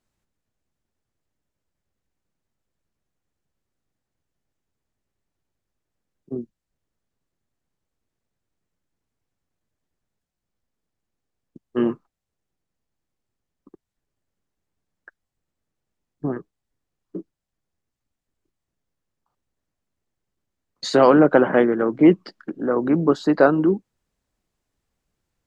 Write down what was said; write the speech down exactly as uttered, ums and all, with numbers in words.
مم. مم. مم. بس هقول لك على حاجة، لو جيت لو جيت بصيت عنده،